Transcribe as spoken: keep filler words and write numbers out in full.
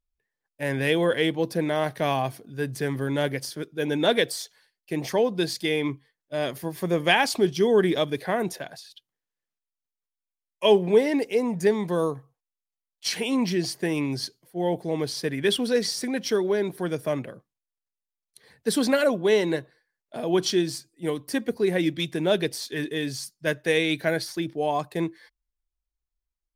and they were able to knock off the Denver Nuggets. Then the Nuggets controlled this game uh, for, for the vast majority of the contest. A win in Denver changes things for Oklahoma City. This was a signature win for the Thunder. This was not a win, uh, which is, you know, typically how you beat the Nuggets is, is that they kind of sleepwalk and